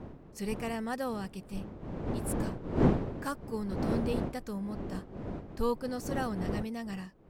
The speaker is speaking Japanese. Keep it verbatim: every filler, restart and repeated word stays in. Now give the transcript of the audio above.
それから窓を開けて、いつかカッコウの飛んでいったと思った遠くの空を眺めながら